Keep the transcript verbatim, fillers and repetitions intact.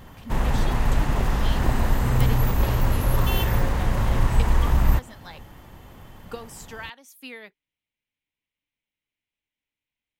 Go stratospheric